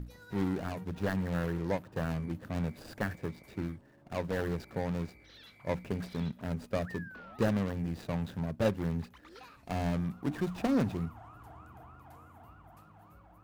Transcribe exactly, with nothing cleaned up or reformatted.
throughout the January lockdown, we kind of scattered to our various corners of Kingston and started demoing these songs from our bedrooms, um, which was challenging.